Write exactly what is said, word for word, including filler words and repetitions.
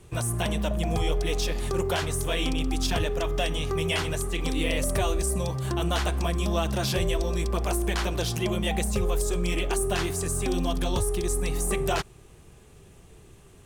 Настанет, обниму ее плечи руками своими, печаль оправданий меня не настигнет. Я искал весну, она так манила, отражение луны. По проспектам дождливым я гасил во всем мире, оставив все силы, но отголоски весны всегда